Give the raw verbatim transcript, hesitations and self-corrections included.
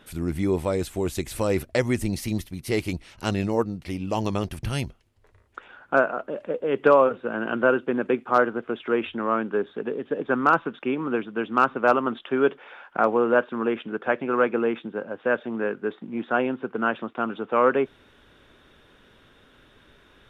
for the review of I S four sixty-five, everything seems to be taking an inordinately long amount of time. Uh, it does, and, and that has been a big part of the frustration around this. It, it's, it's a massive scheme, and there's there's massive elements to it, uh, whether that's in relation to the technical regulations, assessing the, the new science at the National Standards Authority.